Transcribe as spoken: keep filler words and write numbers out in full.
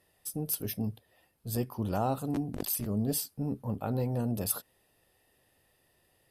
zwischen säkularen Zionisten und Anhängern des